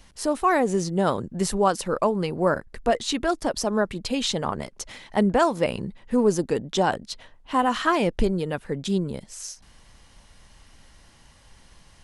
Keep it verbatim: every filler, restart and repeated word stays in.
So far as is known, this was her only work, but she built up some reputation on it, and Belvane, who was a good judge, had a high opinion of her genius.